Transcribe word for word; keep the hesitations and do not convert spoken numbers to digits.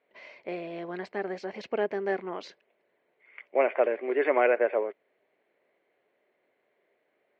Eh, buenas tardes, gracias por atendernos. Buenas tardes, muchísimas gracias a vos.